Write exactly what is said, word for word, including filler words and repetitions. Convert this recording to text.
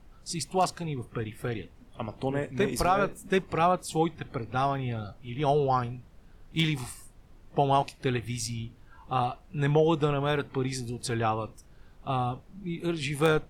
са изтласкани в периферията. Ама то не, те, не правят, изме... те правят своите предавания или онлайн, или в по-малки телевизии, а, не могат да намерят пари за да оцеляват, а, и живеят